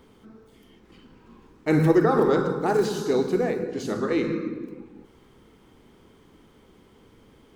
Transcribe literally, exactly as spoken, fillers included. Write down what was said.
And for the government, that is still today, December eighth.